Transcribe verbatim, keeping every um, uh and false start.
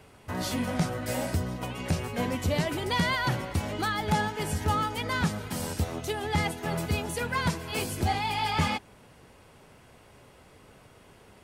Let me tell you now, my love is strong enough to last when things are rough. It's made.